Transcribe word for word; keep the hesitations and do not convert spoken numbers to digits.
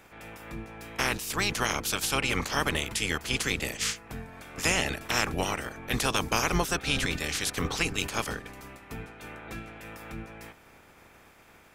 Add three drops of sodium carbonate to your Petri dish. Then add water until the bottom of the Petri dish is completely covered.